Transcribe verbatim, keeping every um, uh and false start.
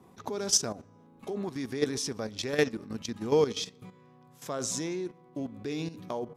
de coração. Como viver esse evangelho no dia de hoje? Fazer o bem ao